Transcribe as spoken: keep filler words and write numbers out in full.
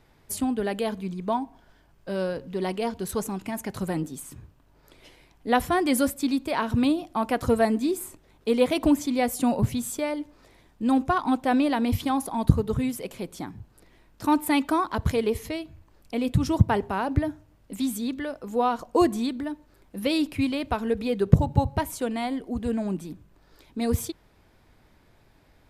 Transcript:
de la guerre du Liban, euh, de la guerre de soixante-quinze quatre-vingt-dix. La fin des hostilités armées en quatre-vingt-dix et les réconciliations officielles n'ont pas entamé la méfiance entre druzes et chrétiens. trente-cinq ans après les faits, elle est toujours palpable, visible, voire audible, véhiculée par le biais de propos passionnels ou de non-dits, mais aussi